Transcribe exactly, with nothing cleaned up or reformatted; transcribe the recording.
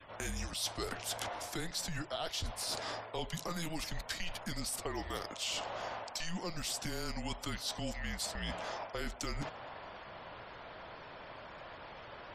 any respect. Thanks to your actions, I'll be unable to compete in this title match. Do you understand what the gold means to me? I have done